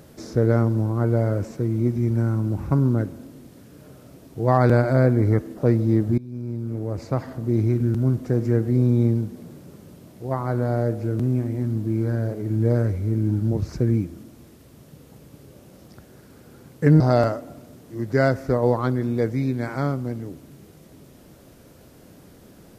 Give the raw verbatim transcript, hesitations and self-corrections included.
السلام على سيدنا محمد وعلى آله الطيبين وصحبه المنتجبين وعلى جميع أنبياء الله المرسلين. إنها يدافع عن الذين آمنوا